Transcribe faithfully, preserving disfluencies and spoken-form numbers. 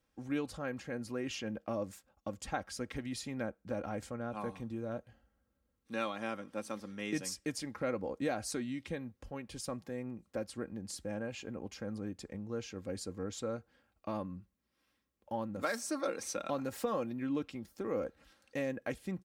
real-time translation of of text. Like, have you seen that that iPhone app oh. that can do that? No, I haven't. That sounds amazing. It's it's incredible. Yeah, so you can point to something that's written in Spanish and it will translate it to English or vice versa. Um, on the vice versa on the phone, and you're looking through it. And I think